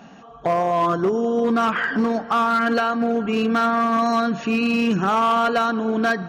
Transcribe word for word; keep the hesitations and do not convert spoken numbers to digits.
قالوا نحن أعلم بمن فيها لننجينه